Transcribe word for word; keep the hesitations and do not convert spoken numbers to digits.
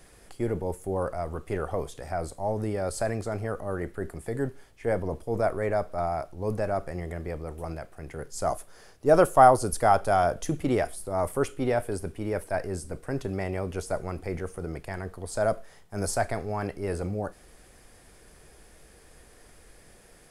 executable for a repeater host. It has all the uh, settings on here already pre-configured, so you're able to pull that right up, uh, load that up, and you're going to be able to run that printer itself. The other files, it's got uh, two P D Fs. The uh, first P D F is the P D F that is the printed manual, just that one pager for the mechanical setup, and the second one is a more